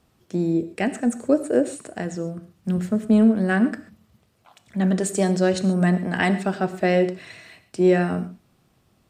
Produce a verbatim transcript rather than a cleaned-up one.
die ganz, ganz kurz ist, also nur fünf Minuten lang, damit es dir in solchen Momenten einfacher fällt, dir